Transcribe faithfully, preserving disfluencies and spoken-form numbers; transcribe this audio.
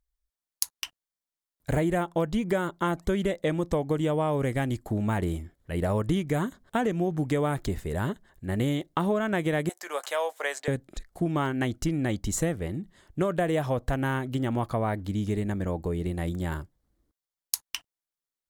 Raila Odinga atoire e mutongoria wa uregani kuma ri. Raila Odinga ari mũmbunge wa Kĩbĩra na ni ahoranagira giturwa kia president kuma nineteen ninety-seven no ndari ahotana nginya mwaka wa ngiri igĩrĩ na mĩrongo ĩrĩ na inya.